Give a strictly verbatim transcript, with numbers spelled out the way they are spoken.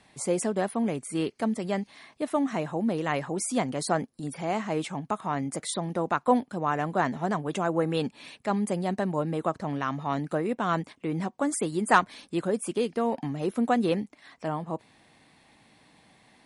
四收到一封嚟自金正恩，一封係好美麗、好私人嘅信，而且係從北韓直送到白宮。佢話兩個人可能會再會面。金正恩不滿美國同南韓舉辦聯合軍事演習，而佢自己亦都唔喜歡軍演。特朗普